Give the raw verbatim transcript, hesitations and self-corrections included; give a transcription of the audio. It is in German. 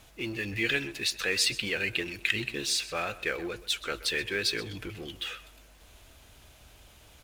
In den Wirren des Dreißigjährigen Krieges war der Ort sogar zeitweise unbewohnt.